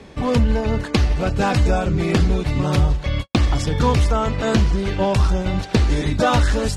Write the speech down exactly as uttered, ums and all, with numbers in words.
Oomlik wat ek daarmee moet maak, as ek opstaan in die oggend, hierdie dag is